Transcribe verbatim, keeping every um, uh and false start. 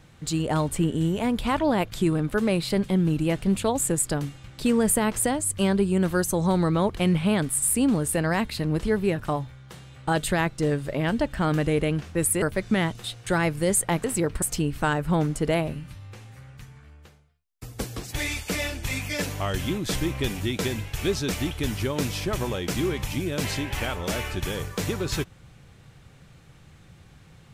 G L T E and Cadillac Q information and media control system. Keyless access and a universal home remote enhance seamless interaction with your vehicle. Attractive and accommodating, this is a perfect match. Drive this X as your T five home today. Are you speaking Deacon? Visit Deacon Jones Chevrolet Buick G M C Cadillac today. Give us a